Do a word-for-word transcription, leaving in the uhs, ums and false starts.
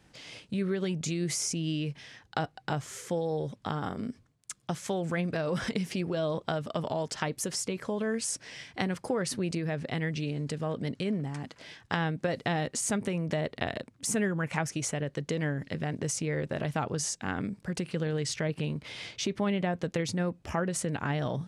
you really do see a, a full um, a full rainbow, if you will, of, of all types of stakeholders. And of course, we do have energy and development in that. Um, but uh, something that uh, Senator Murkowski said at the dinner event this year that I thought was um, particularly striking, she pointed out that there's no partisan aisle